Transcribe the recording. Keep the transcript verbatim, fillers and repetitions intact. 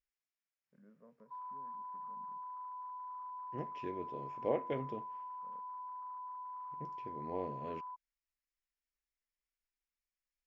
Le vingt pas sûr et j'ai fait le vingt-deux. Ok, bah t'en as fait pas mal quand même, toi. Ouais. Ok, bah moi, euh,